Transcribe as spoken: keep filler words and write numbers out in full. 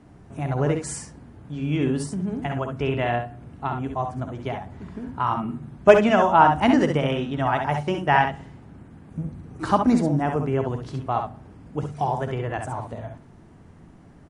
analytics you use mm-hmm. and what data um, you ultimately get. Mm-hmm. um, but, you know, uh, at the end of the day, you know, I, I think that companies will never be able to keep up with all the data that's out there.